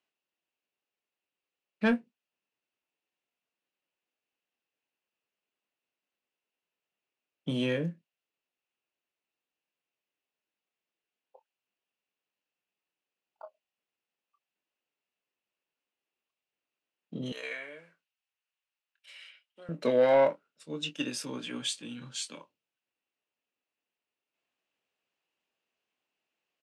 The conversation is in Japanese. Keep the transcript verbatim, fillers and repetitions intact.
えいいえ。いいえ。ヒントは、掃除機で掃除をしていました。